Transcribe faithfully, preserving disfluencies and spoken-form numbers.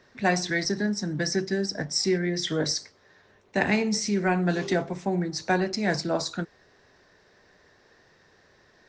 place residents and visitors at serious risk. The A N C-run Militiaporfong municipality has lost control